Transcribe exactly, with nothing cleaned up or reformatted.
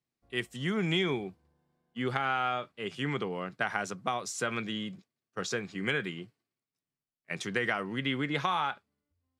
if you knew you have a humidor that has about seventy percent humidity, and today got really, really hot,